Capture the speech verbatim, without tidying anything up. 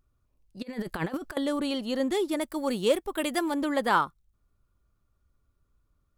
எனது கனவுக் கல்லூரியில் இருந்து எனக்கு ஒரு ஏற்பு கடிதம் வந்துள்ளதா?